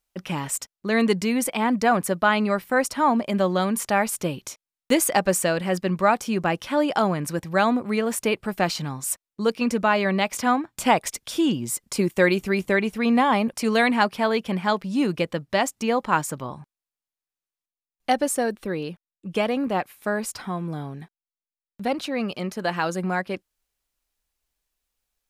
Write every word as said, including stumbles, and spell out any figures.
Podcast. Learn the do's and don'ts of buying your first home in the Lone Star State. This episode has been brought to you by Kelly Owens with Realm Real Estate Professionals. Looking to buy your next home? Text KEYS to three three three three nine to learn how Kelly can help you get the best deal possible. Episode three. Getting that first home loan. Venturing into the housing market